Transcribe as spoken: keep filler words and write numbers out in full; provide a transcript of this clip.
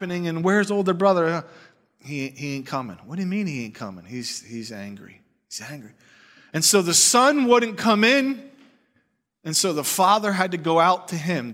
happening and where's older brother? He, he ain't coming. What do you mean he ain't coming? He's, he's angry. He's angry. And so the son wouldn't come in. And so the father had to go out to him.